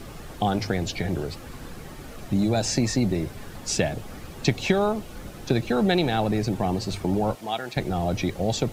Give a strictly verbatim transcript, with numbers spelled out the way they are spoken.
on transgenderism. The U S C C D said, to cure, to the cure of many maladies and promises for more modern technology also